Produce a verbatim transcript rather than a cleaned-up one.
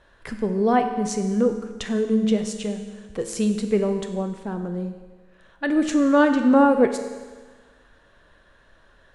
of likeness in look, tone and gesture that seemed to belong to one family, and which reminded Margaret